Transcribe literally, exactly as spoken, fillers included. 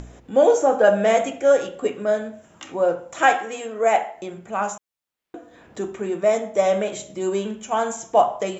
Most of the medical equipment were tightly wrapped in plastic to prevent damage during transportation.